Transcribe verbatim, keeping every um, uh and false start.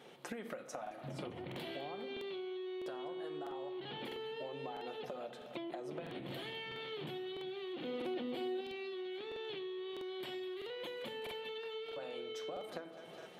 three frets high. So one, down, and now one minor third as a bending. twelve ten,